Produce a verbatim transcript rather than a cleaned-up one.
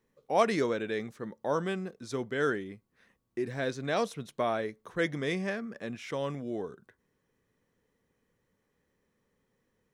Audio editing from Armin Zoberi. It has announcements by Craig Mayhem and Sean Ward.